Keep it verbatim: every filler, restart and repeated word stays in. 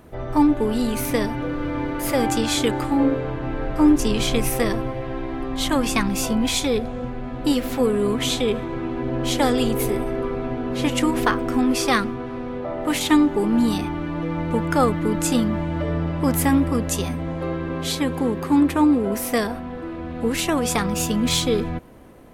空不异色，色即是空，空即是色。受想行识，亦复如是。舍利子，是诸法空相，不生不灭，不垢不净，不增不减。是故空中无色，无受想行识。